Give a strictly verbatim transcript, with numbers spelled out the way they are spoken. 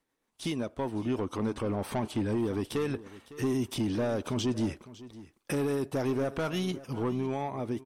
Qui n'a pas voulu reconnaître l'enfant qu'il a eu avec elle et qui l'a congédié? Elle est arrivée à Paris, renouant avec